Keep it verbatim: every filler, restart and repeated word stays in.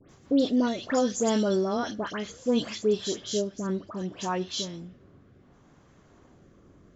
It might cost them a lot, but I think they should show some contrition.